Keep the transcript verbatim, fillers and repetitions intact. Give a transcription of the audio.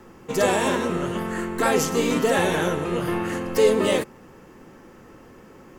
Den, každý den, ty mě